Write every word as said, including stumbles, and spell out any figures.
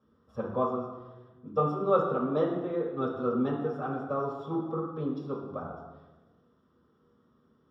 hacer cosas. Entonces, nuestra mente nuestras mentes han estado súper pinches ocupadas.